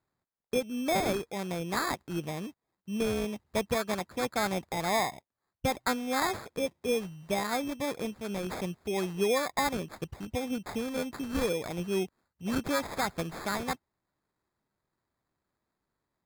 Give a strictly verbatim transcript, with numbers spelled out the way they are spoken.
It may or may not even mean that they're going to click on it at all. But unless it is valuable information for your audience, the people who tune into you and who read your stuff and sign up